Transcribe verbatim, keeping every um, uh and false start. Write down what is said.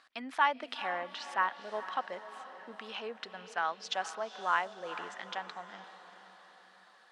Inside the carriage sat little puppets who behaved themselves just like live ladies and gentlemen.